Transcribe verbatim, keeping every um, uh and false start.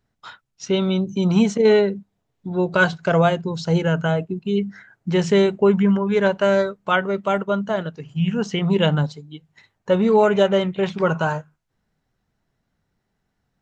Same in इन्हीं से वो कास्ट करवाए तो सही रहता है, क्योंकि जैसे कोई भी मूवी रहता है पार्ट बाय पार्ट बनता है ना, तो हीरो सेम ही रहना चाहिए, तभी वो और ज्यादा इंटरेस्ट बढ़ता है।